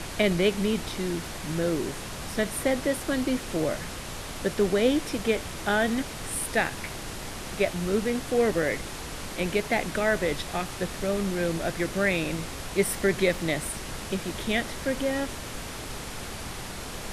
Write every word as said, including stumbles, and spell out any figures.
and they need to move. So I've said this one before, but the way to get unstuck, get moving forward, and get that garbage off the throne room of your brain is forgiveness. If you can't forgive,